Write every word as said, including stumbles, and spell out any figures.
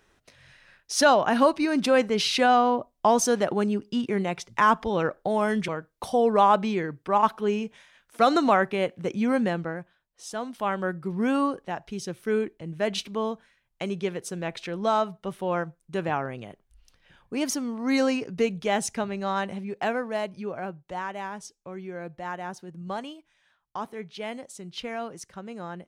So I hope you enjoyed this show. Also, that when you eat your next apple or orange or kohlrabi or broccoli from the market, that you remember some farmer grew that piece of fruit and vegetable, and you give it some extra love before devouring it. We have some really big guests coming on. Have you ever read You Are a Badass or You're a Badass with Money? Author Jen Sincero is coming on